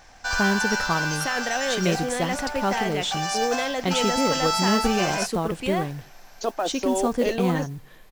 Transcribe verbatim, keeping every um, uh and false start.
plans of economy. She made exact calculations, and she did what nobody else thought of doing. She consulted Anne,